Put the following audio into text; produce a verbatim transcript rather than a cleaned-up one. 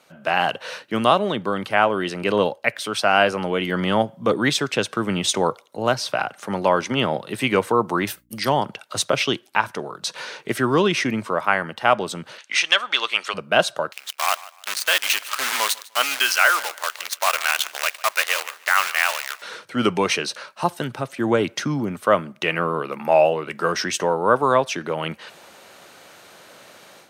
bad. You'll not only burn calories and get a little exercise on the way to your meal, but research has proven you store less fat from a large meal if you go for a brief jaunt, especially afterwards. If you're really shooting for a higher metabolism, you should never be looking for the best parking spot. Instead, you should find the most undesirable parking spot imaginable, like up a hill or down an alley or through the bushes. Huff and puff your way to and from dinner or the mall or the grocery store or wherever else you're going.